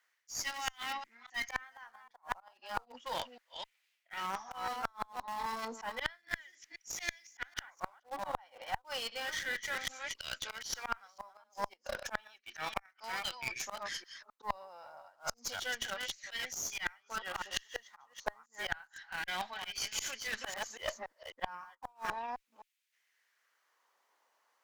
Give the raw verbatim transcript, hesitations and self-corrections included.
希望在加拿大能找到一个工作，然后呢，反正现在想找个工作也不一定是政府的，就是希望能够跟自己的专业比较挂钩的，比如说做经济政策分析啊，或者是市场分析啊，然后或者一些数据分析，然后。